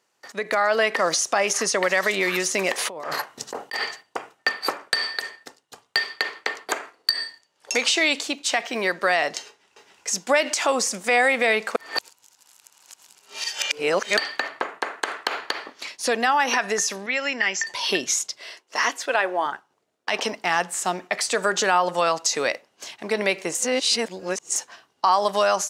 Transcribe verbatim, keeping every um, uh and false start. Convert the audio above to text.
the garlic or spices or whatever you're using it for. Make sure you keep checking your bread, because bread toasts very, very quick. So now I have this really nice paste. That's what I want. I can add some extra virgin olive oil to it. I'm gonna make this olive oil